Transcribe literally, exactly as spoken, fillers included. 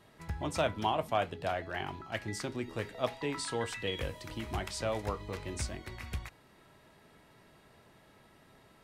Once I've modified the diagram, I can simply click Update Source Data to keep my Excel workbook in sync.